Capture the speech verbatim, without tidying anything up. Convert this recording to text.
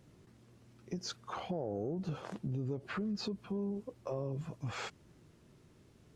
It's called the principle of